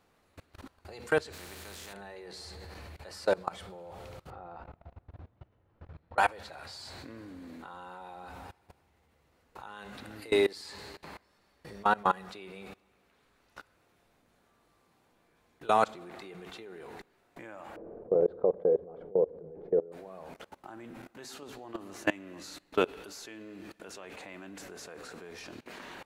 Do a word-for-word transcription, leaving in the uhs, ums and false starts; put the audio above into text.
I think principally because Genet is, is so much more uh, gravitas, mm. uh, and is, in my mind, dealing largely with the immaterial. Yeah. Whereas Cocteau is much more of the material world. I mean, this was one of the things that as soon as I came into this exhibition,